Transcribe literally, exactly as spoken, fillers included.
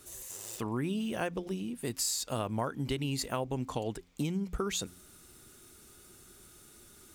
three, I believe. It's uh, Martin Denny's album called In Person.